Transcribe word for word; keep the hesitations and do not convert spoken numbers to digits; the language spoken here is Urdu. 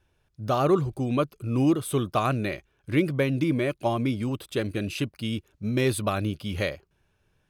دارالحکومت نور سلطان نے رنک بینڈی میں قومی یوتھ چیمپئن شپ کی میزبانی کی ہے۔